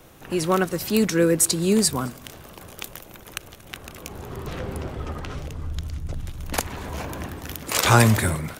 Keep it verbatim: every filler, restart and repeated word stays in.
He's one of the few druids to use one. Pinecone.